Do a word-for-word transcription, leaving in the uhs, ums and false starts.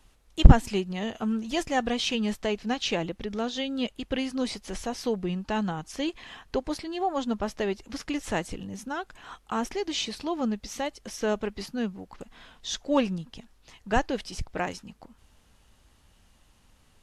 И последнее. Если обращение стоит в начале предложения и произносится с особой интонацией, то после него можно поставить восклицательный знак, а следующее слово написать с прописной буквы. Школьники, готовьтесь к празднику.